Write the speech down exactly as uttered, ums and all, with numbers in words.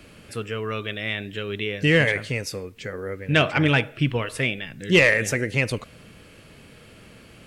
cancel Joe Rogan and Joey Diaz. You're not going to cancel Joe Rogan. No, I mean, like, people are saying that. There's, yeah, it's yeah. like the cancel